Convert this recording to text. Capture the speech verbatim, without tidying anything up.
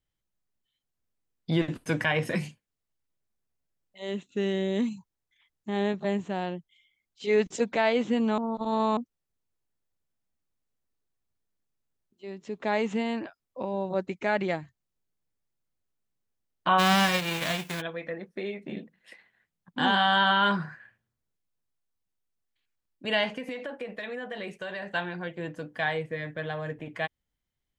Jujutsu Kaisen. Este, déjame pensar. Jujutsu Kaisen, no. Jujutsu Kaisen o Boticaria. Ay, ay, sí me la tan difícil. Ah, mira, es que siento que en términos de la historia está mejor Jujutsu Kaisen, pero la